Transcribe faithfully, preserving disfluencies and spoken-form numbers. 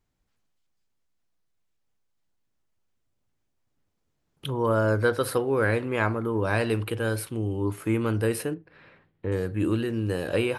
هو ده تصور علمي عمله عالم كده اسمه فريمان دايسون. آه، بيقول إن أي